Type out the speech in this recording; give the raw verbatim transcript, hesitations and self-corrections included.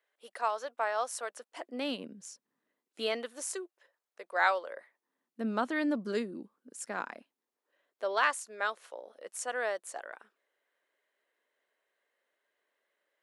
He calls it by all sorts of pet names. The end of the soup, the growler. The mother in the blue, the sky. The last mouthful, et cetera, et cetera.